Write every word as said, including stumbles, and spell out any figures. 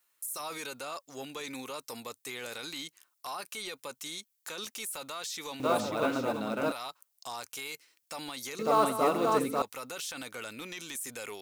ಸಾವಿರದ ಒಂಬೈನೂರ ತೊಂಬತ್ತೇಳರಲ್ಲಿ ಆಕೆಯ ಪತಿ ಕಲ್ಕಿ ಸದಾಶಿವಂ ಮರಣದ ನಂತರ ಆಕೆ ತಮ್ಮ ಎಲ್ಲಾ ಸಾರ್ವಜನಿಕ ಪ್ರದರ್ಶನಗಳನ್ನು ನಿಲ್ಲಿಸಿದರು.